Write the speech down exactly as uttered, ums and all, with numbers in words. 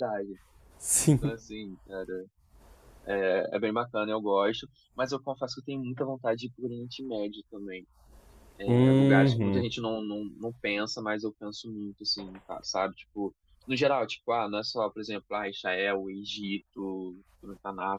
verdade. Sim. Então, assim, cara, é, é bem bacana, eu gosto. Mas eu confesso que eu tenho muita vontade de ir pro Oriente Médio também. É, lugares que muita Uhum. gente não, não, não pensa, mas eu penso muito, assim, tá, sabe? Tipo, no geral, tipo, ah, não é só, por exemplo, ah, Israel, Egito, na